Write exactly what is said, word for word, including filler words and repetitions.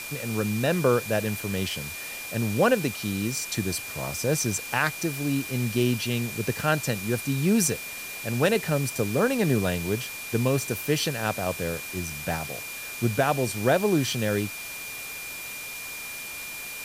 and remember that information. And one of the keys to this process is actively engaging with the content. You have to use it. And when it comes to learning a new language, the most efficient app out there is Babbel. With Babbel's revolutionary